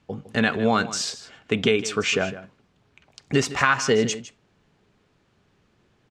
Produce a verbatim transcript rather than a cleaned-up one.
and at once the gates were shut. This passage